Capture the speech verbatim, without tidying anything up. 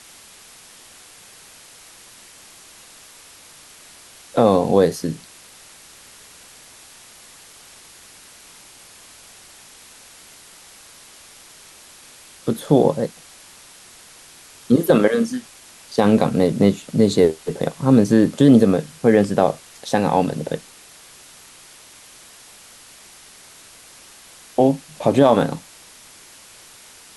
嗯，我也是。不错哎。你是怎么认识香港那那那些朋友？他们是就是你怎么会认识到香港、澳门的朋友？哦，跑去澳门哦。